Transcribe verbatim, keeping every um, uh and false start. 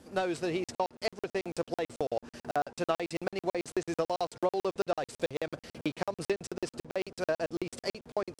knows that he's got everything to play for uh, tonight. In many ways, this is the last roll of the dice for him. He comes into this debate uh, at least eight points